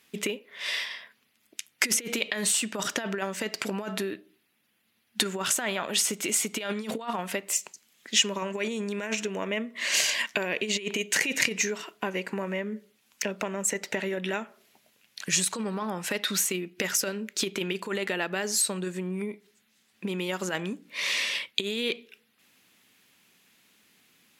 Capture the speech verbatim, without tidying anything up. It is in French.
que c'était insupportable en fait pour moi de, de voir ça. Et c'était, c'était un miroir en fait. Je me renvoyais une image de moi-même euh, et j'ai été très très dure avec moi-même euh, pendant cette période-là, jusqu'au moment en fait où ces personnes qui étaient mes collègues à la base sont devenues mes meilleures amies. Et